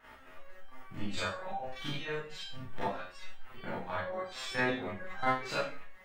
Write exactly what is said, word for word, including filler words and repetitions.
These are all key hits, but you know, I would say when concept